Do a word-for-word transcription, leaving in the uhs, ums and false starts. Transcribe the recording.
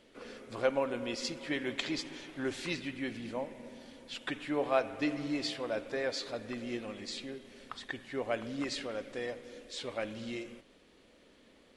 vraiment le Messie, tu es le Christ, le Fils du Dieu vivant. Ce que tu auras délié sur la terre sera délié dans les cieux. Ce que tu auras lié sur la terre sera lié